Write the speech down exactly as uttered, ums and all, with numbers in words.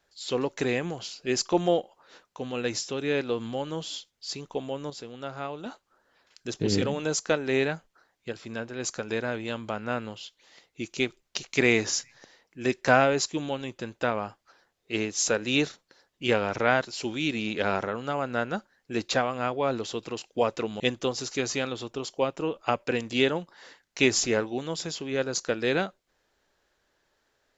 Solo creemos. Es como, como la historia de los monos, cinco monos en una jaula. Les pusieron Sí. una escalera y al final de la escalera habían bananos. ¿Y qué, qué crees? Le- cada vez que un mono intentaba eh, salir y agarrar, subir y agarrar una banana, le echaban agua a los otros cuatro monos. Entonces, ¿qué hacían los otros cuatro? Aprendieron que si alguno se subía a la escalera,